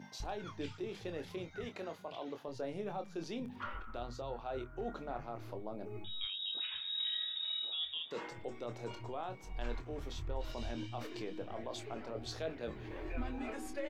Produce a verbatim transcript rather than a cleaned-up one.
zij degene geen tekenen van Allah van zijn Heer had gezien, dan zou hij ook naar haar verlangen. Opdat het kwaad en het overspel van hem afkeerden. Allah subhanahu wa ta'ala beschermt hem.